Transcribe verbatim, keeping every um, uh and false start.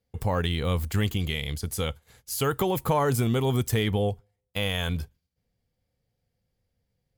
party of drinking games. It's a circle of cards in the middle of the table, and